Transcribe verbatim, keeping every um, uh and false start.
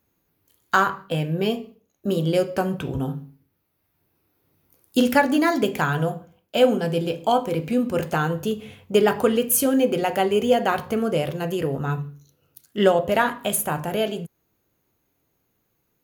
A M mille ottantuno. Il Cardinal Decano è una delle opere più importanti della collezione della Galleria d'Arte Moderna di Roma. L'opera è stata realizzata